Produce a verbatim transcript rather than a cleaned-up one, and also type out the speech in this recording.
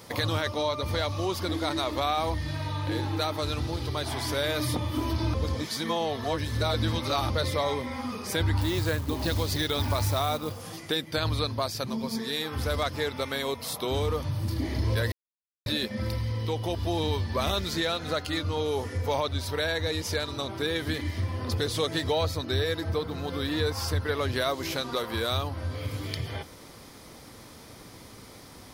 Quem não recorda, foi a música do carnaval. Ele está fazendo muito mais sucesso. O Simão, hoje está divulgando. O pessoal sempre quis, a gente não tinha conseguido ano passado. Tentamos ano passado, não conseguimos. Zé Vaqueiro também, outro estouro. E a gente tocou por anos e anos aqui no Forró do Esfrega e esse ano não teve. As pessoas que gostam dele, todo mundo ia, sempre elogiava o Xande do Avião.